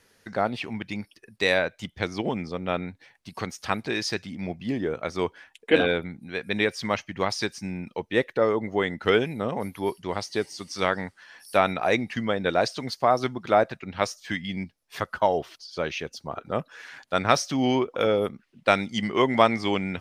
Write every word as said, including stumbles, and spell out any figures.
gar nicht unbedingt der die Person, sondern die Konstante ist ja die Immobilie. Also, Genau. ähm, we wenn du jetzt zum Beispiel du hast jetzt ein Objekt da irgendwo in Köln, ne, und du du hast jetzt sozusagen da 'n Eigentümer in der Leistungsphase begleitet und hast für ihn verkauft, sage ich jetzt mal, ne? Dann hast du, äh, dann ihm irgendwann so 'n